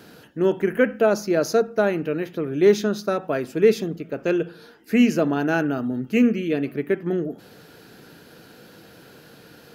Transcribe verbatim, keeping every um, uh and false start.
نو کرکټ ته، سیاست ته، انټرنیشنل ریلیشنز ته په آیسولیشن کې کتل فی زمانه ناممکن دي. یعنی کرکټ مونږ